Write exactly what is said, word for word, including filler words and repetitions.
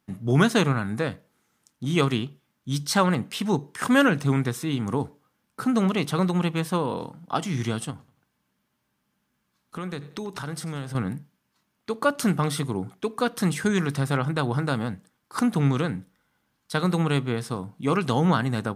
몸에서 일어나는데 이 열이 이 차원인 피부 표면을 데우는 데 쓰이므로 큰 동물이 작은 동물에 비해서 아주 유리하죠. 그런데 또 다른 측면에서는 똑같은 방식으로 똑같은 효율로 대사를 한다고 한다면 큰 동물은 작은 동물에 비해서 열을 너무 많이 내다